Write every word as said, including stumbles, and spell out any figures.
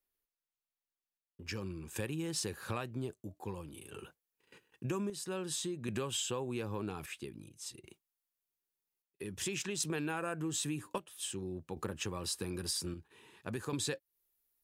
John Ferrier se chladně uklonil. Domyslel si, kdo jsou jeho návštěvníci. Přišli jsme na radu svých otců, pokračoval Stangerson, abychom se